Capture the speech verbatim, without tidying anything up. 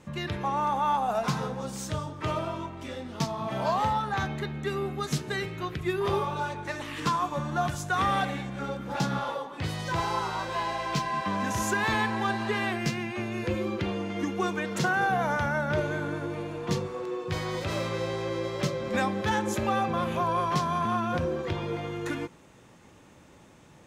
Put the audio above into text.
heart. I was so broken heart. All I could do was think of you and how our love started. Think of how we started. You said one day you will return. Now that's why my heart